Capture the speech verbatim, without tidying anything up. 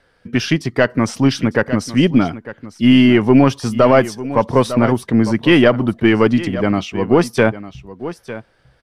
Пишите, как нас слышно, как нас видно, и вы можете задавать вопросы на русском языке, я буду переводить их для нашего гостя.